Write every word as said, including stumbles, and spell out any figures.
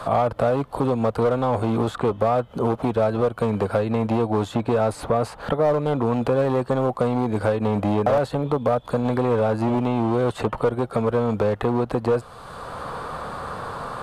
आठ तारीख को जो मतगणना हुई उसके बाद ओपी राजभर कहीं दिखाई नहीं दिए। घोसी के आसपास सरकार उन्हें ढूंढते रहे लेकिन वो कहीं भी दिखाई नहीं दिए। दारा सिंह तो बात करने के लिए राजी भी नहीं हुए और छिप करके कमरे में बैठे हुए थे। जैसे